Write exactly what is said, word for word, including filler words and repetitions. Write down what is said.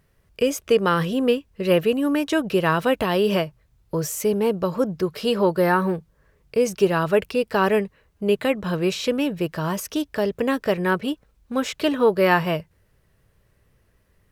इस तिमाही में रेवेन्यू में जो गिरावट आई है, उससे मैं बहुत दुखी हो गया हूँ। इस गिरावट के कारण निकट भविष्य में विकास की कल्पना करना भी मुश्किल हो गया है।